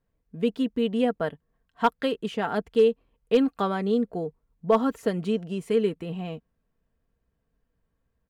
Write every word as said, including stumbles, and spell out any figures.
Wikipedia پر حق اشاعت کے ان قوانین کو بہت سنجیدگی سے لیتے ہیں۔